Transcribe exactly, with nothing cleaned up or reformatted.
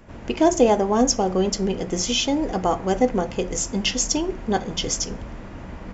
because they are the ones who are going to make a decision about whether the market is interesting not interesting